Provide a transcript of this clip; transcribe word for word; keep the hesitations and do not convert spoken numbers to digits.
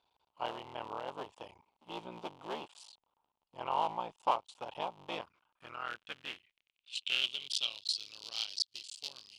I remember everything, even the griefs, and all my thoughts that have been and are to be, stir themselves and arise before me